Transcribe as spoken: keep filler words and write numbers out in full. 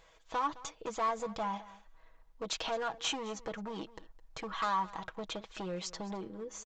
Thought is as a death, which cannot choose But weep to have that which it fears to lose.